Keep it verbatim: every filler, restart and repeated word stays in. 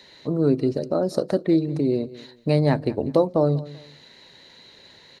Mỗi người thì sẽ có sở thích riêng, thì nghe nhạc thì cũng tốt thôi.